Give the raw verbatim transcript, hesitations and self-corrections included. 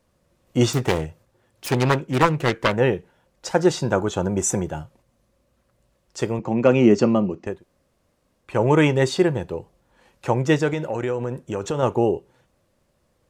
이 시대 주님은 이런 결단을 찾으신다고 저는 믿습니다. 지금 건강이 예전만 못해도, 병으로 인해 씨름해도, 경제적인 어려움은 여전하고